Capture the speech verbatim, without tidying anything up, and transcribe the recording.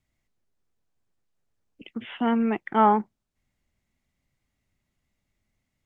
فاهمة اه.